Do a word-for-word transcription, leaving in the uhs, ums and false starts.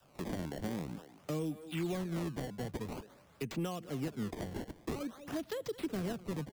Oh, you won't need that, Bopper. It's not a written call. I prefer to keep my up with a